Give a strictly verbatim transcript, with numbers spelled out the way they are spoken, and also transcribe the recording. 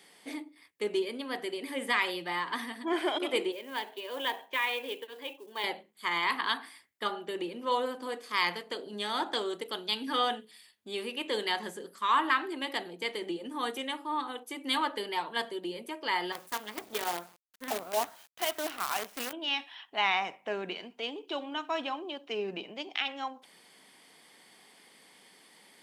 Từ điển nhưng mà từ điển hơi dày bà ạ. Cái từ điển mà kiểu lật chay thì tôi thấy cũng mệt. Thà hả cầm từ điển vô thôi, thà tôi tự nhớ từ tôi còn nhanh hơn. Nhiều khi cái từ nào thật sự khó lắm thì mới cần phải tra từ điển thôi, chứ nếu khó, chứ nếu mà từ nào cũng là từ điển chắc là lật xong là hết giờ. Ủa, thế tôi hỏi xíu nha, là từ điển tiếng Trung nó có giống như từ điển tiếng Anh không?